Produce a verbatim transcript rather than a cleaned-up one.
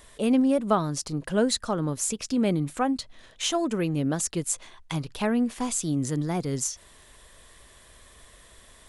Enemy advanced in close column of sixty men in front, shouldering their muskets and carrying fascines and ladders.